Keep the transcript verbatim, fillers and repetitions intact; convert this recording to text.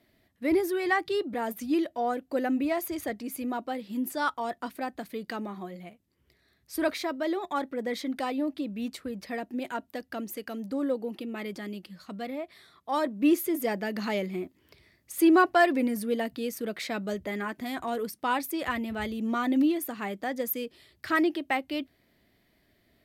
Venezuela की Brazil और Colombia से सटी सीमा पर हिंसा और अफरा तफरी का माहौल है। सुरक्षा बलों और प्रदर्शनकारियों के बीच हुई झड़प में अब तक कम से कम दो लोगों के मारे जाने की खबर है और बीस से ज़्यादा घायल हैं। सीमा पर वेनेजुएला के सुरक्षा बल तैनात हैं और उस पार से आने वाली मानवीय सहायता जैसे खाने के पैकेट,